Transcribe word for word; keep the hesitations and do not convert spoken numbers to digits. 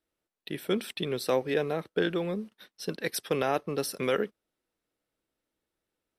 Die fünf Dinosaurier-Nachbildungen sind Exponaten des American